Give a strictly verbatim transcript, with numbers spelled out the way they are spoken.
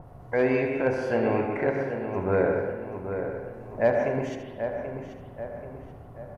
Ay ifassen wekkat ḍbab, a timect, a timect, a timect.